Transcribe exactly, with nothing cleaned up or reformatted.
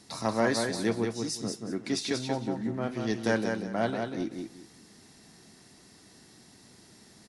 travaille sur l'érotisme, le questionnement de l'humain végétal et animal et